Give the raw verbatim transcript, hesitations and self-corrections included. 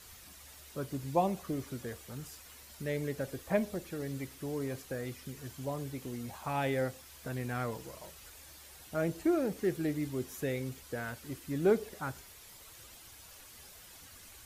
but with one crucial difference, namely that the temperature in Victoria Station is one degree higher than in our world. Now, intuitively, we would think that if you look at